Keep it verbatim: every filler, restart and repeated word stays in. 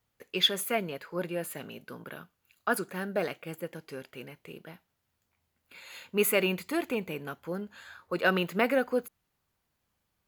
és a szennyet hordja a szemétdombra. Azután belekezdett a történetébe. Miszerint történt egy napon, hogy amint megrakott